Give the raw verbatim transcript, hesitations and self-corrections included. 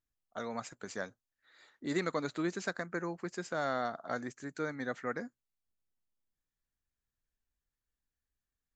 algo más especial. Y dime, cuando estuviste acá en Perú, ¿fuiste a- al distrito de Miraflores?